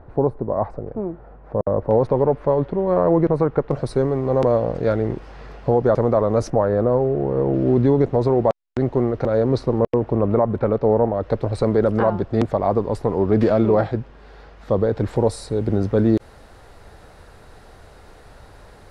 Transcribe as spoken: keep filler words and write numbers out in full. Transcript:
فرص تبقى احسن يعني. فهو استغرب، فقلت له وجهه نظر الكابتن حسام ان انا ما يعني هو بيعتمد على ناس معينه ودي وجهه نظره. وبعدين كنا كان ايام مستر مارو كنا بنلعب بثلاثه ورا، مع الكابتن حسام بقينا بنلعب باثنين، فالعدد اصلا اوريدي قل واحد، فبقت الفرص بالنسبه لي